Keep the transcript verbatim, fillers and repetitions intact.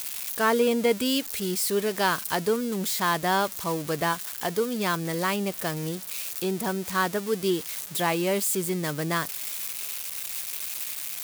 ꯀꯥꯂꯦꯟꯗꯗꯤ ꯐꯤ ꯁꯨꯔꯒ ꯑꯗꯨꯝ ꯅꯨꯡꯁꯥꯗ ꯐꯧꯕꯗ ꯑꯗꯨꯝ ꯌꯥꯝꯅ ꯂꯥꯏꯅ ꯀꯪꯢ, ꯏꯪꯊꯝꯊꯥꯗꯕꯨꯗꯤ ꯗ꯭ꯔꯥꯏꯌꯔ ꯁꯤꯖꯤꯟꯅꯕꯅ